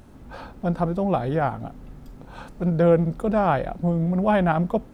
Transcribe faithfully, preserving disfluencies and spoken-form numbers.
มันทำได้ต้องหลายอย่างอ่ะมันเดินก็ได้อ่ะมึงมันว่ายน้ำก็